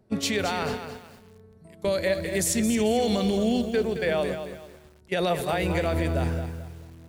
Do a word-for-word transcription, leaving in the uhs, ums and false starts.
tirar esse mioma no útero dela e ela vai engravidar.